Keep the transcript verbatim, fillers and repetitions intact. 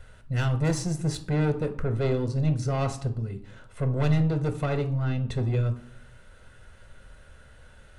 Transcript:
Now this is the spirit that prevails inexhaustibly from one end of the fighting line to the other.